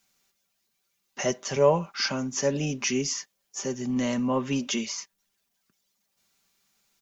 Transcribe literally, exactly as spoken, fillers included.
Petro ŝanceliĝis, sed ne moviĝis.